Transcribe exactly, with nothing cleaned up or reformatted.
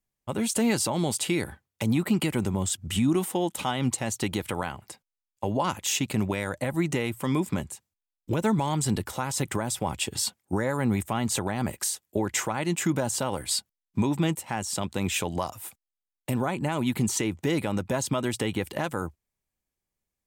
Mother's Day is almost here, and you can get her the most beautiful, time-tested gift around. A watch she can wear every day from Movement. Whether mom's into classic dress watches, rare and refined ceramics, or tried-and-true bestsellers, Movement has something she'll love. And right now, you can save big on the best Mother's Day gift ever